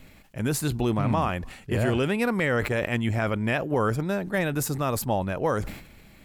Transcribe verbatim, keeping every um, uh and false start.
And this just blew my mm. mind. If yeah. you're living in America and you have a net worth, and then, granted, this is not a small net worth,